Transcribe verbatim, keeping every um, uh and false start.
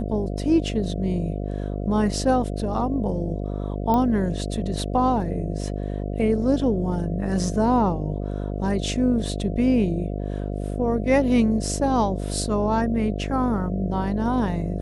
Apple teaches me myself to humble, honors to despise, a little one as thou I choose to be, forgetting self so I may charm thine eyes.